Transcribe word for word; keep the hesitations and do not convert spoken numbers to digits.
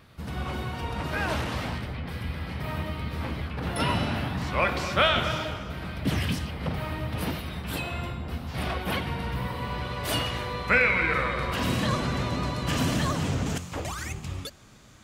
Success! Failure!